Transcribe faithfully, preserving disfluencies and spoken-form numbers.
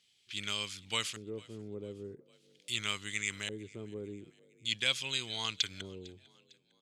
You know, if boyfriend, girlfriend, whatever, you know, if you're gonna get married to somebody, you definitely want to know